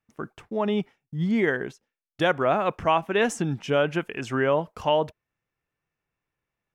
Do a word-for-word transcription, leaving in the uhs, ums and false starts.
for twenty years. Deborah, a prophetess and judge of Israel, called